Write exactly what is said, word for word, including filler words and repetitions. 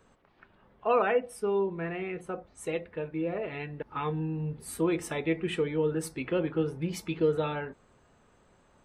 Alright, so मैंने सब set कर दिया है and I'm so excited to show you all the speaker because these speakers are